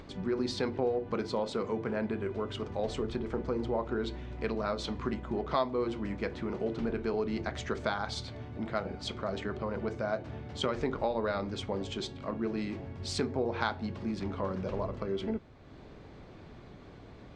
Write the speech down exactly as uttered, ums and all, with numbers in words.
It's really simple, but it's also open-ended. It works with all sorts of different planeswalkers. It allows some pretty cool combos where you get to an ultimate ability extra fast and kind of surprise your opponent with that. So I think all around, this one's just a really simple, happy, pleasing card that a lot of players are going to